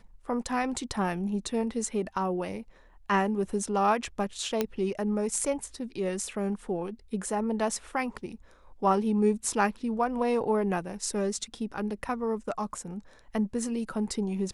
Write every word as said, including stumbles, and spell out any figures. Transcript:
From time to time he turned his head our way, and with his large but shapely and most sensitive ears thrown forward, examined us frankly, while he moved slightly one way or another so as to keep under cover of the oxen and busily continue his